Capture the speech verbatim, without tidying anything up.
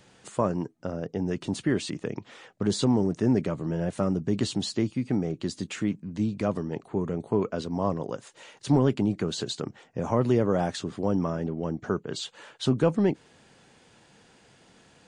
fun uh, in the conspiracy thing. But as someone within the government, I found the biggest mistake you can make is to treat the government, quote unquote, as a monolith. It's more like an ecosystem. It hardly ever acts with one mind and one purpose. So government